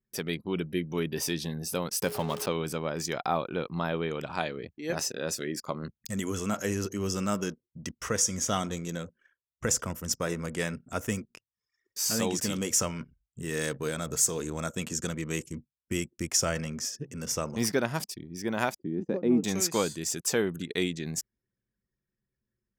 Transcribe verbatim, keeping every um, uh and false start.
to make all the big boy decisions. Don't step on my toes, otherwise you're out. Look, my way or the highway. Yeah, that's that's where he's coming. And it was not, it was another depressing sounding, you know, press conference by him again. I think salty. I think he's gonna make some. Yeah, boy, another salty one. I think he's gonna be making big, big signings in the summer. He's gonna have to. He's gonna have to. It's an aging squad. It's a terribly aging.